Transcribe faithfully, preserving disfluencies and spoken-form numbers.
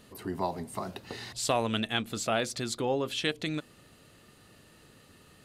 revolving fund. Solomon emphasized his goal of shifting the